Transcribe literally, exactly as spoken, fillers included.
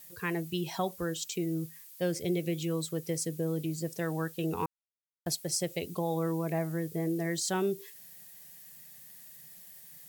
kind of be helpers to those individuals with disabilities. If they're working on a specific goal or whatever, then there's some